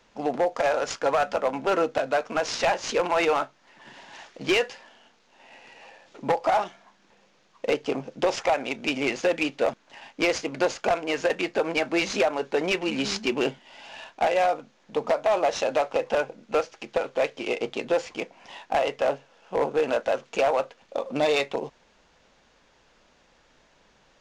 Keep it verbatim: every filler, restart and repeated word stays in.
глубокое экскаватором вырыто, так на счастье мое дед бока этим досками били, забито. Если бы доскам не забито, мне бы из ямы то не вылезти бы. А я догадалась, так это доски-то такие, эти доски, а это вот на эту